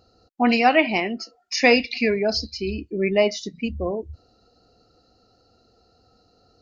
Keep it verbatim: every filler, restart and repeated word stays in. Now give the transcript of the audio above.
On the other hand, trait curiosity relates to people.